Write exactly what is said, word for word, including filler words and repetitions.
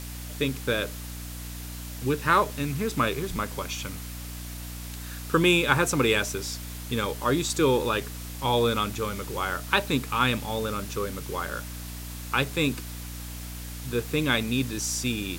think that with how, and here's my here's my question. For me, I had somebody ask this, you know, are you still like all in on Joey Maguire? I think I am all in on Joey Maguire. I think the thing I need to see